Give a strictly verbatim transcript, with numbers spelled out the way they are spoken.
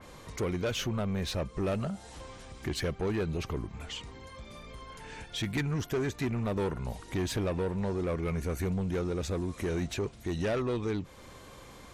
actualidad es una mesa plana que se apoya en dos columnas. Si quieren ustedes, tiene un adorno, que es el adorno de la Organización Mundial de la Salud, que ha dicho que ya lo del